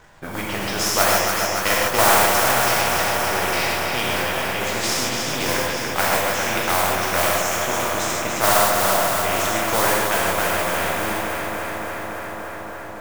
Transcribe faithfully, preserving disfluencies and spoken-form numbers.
We can just like apply here. As you see here, I have three alphas, two acoustic guitars, one bass recorded, and my